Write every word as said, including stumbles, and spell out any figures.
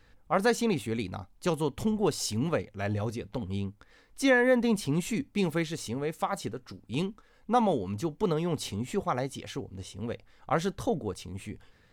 而在心理学里呢，叫做通过行为来了解动因。既然认定情绪并非是行为发起的主因，那么我们就不能用情绪化来解释我们的行为，而是透过情绪